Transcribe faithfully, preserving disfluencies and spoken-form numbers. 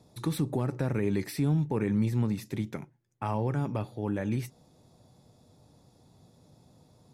Buscó su cuarta reelección por el mismo distrito, ahora bajo la lista